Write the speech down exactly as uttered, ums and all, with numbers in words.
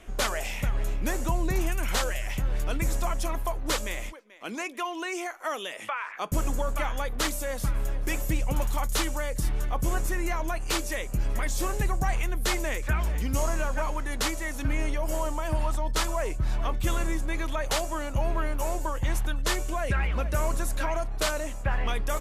Hurry. Nigga gon' leave here in a hurry. A nigga start tryna fuck with me. A nigga gon' leave here early. I put the work out like recess. Big feet on my car T-Rex. I pull a titty out like E J. Might shoot a nigga right in the V-neck. You know that I rock with the D Js and me and your hoe and my hoe is on three-way. I'm killing these niggas like over and over and over. Instant replay. My dog just caught a thirty. My dog